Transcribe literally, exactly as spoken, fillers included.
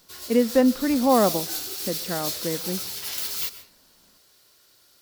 "It has been pretty horrible," said Charles gravely.